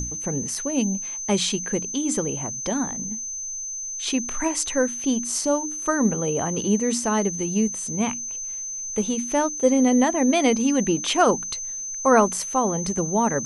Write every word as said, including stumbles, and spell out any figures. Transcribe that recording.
from the swing as she could easily have done. She pressed her feet so firmly on either side of the youth's neck that he felt that in another minute he would be choked, or else fall into the water